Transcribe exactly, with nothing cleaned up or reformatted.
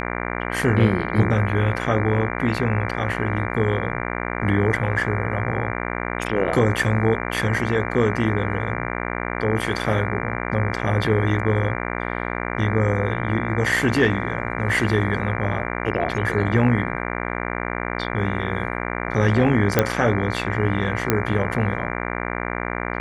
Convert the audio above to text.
是的，我感觉泰国毕竟它是一个旅游城市，然后是啊，各全国、全世界各地的人都去泰国，那么它就一个一个一一个世界语言。那世界语言的话是的，就是是的，英语，所以看来英语在泰国其实也是比较重要。